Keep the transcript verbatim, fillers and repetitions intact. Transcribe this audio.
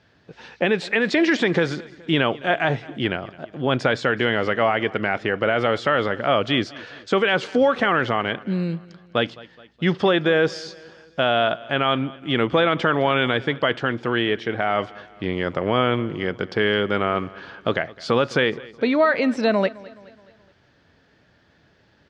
And it's and it's interesting because, you know, I, you know, once I started doing it, I was like, oh, I get the math here. But as I was starting, I was like, oh, geez. So if it has four counters on it, mm. like you've played this, uh, and on, you know, played on turn one, and I think by turn three it should have, you can get the one, you get the two, then on, okay. So let's say. But you are incidentally.